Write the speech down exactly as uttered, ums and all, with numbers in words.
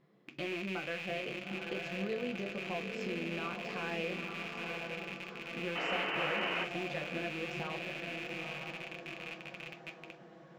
in motherhood, it's really difficult to not tie your self-worth and judgment of yourself